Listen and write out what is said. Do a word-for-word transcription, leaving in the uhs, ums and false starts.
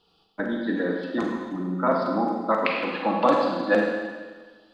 Родители с кем коммуникации могут так вот щелчком пальцем взять